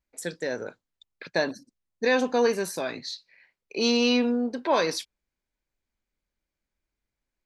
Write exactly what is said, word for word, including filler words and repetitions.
de certeza. Portanto, três localizações. E depois